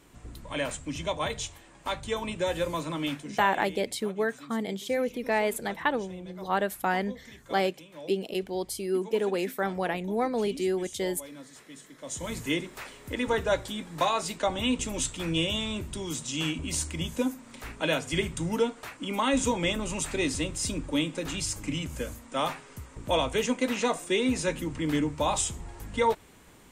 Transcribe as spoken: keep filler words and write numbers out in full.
aliás, com gigabyte. Aqui é a unidade de armazenamento that I get to work on and share with you guys, and I've had a lot of fun, like being able to get away from what I normally do, which is ele vai dar aqui basicamente uns quinhentos de escrita, aliás, de leitura, e mais ou menos uns trezentos e cinquenta de escrita, tá? Olha lá, vejam que ele já fez aqui o primeiro passo, que é o